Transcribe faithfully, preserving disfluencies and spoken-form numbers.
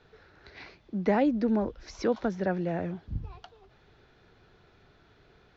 дай думал все поздравляю